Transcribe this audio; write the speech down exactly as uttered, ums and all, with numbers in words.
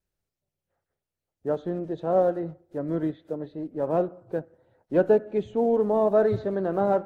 ja sündis hääli ja müristamisi ja välke ja tekkis suur maa värisemine, määr